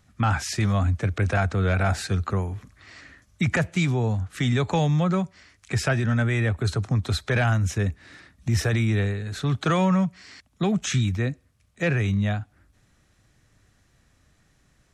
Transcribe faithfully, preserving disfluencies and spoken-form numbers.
Massimo, interpretato da Russell Crowe. Il cattivo figlio commodo, che sa di non avere a questo punto speranze di salire sul trono, lo uccide e regna